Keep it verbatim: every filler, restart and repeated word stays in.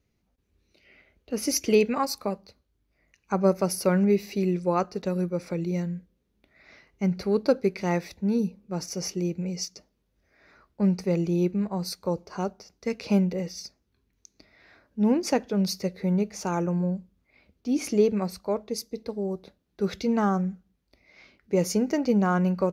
Das ist Leben aus Gott. Aber was sollen wir viel Worte darüber verlieren? Ein Toter begreift nie, was das Leben ist. Und wer Leben aus Gott hat, der kennt es. Nun sagt uns der König Salomo, dies Leben aus Gott ist bedroht durch die Nahen. Wer sind denn die Nahen in Gott?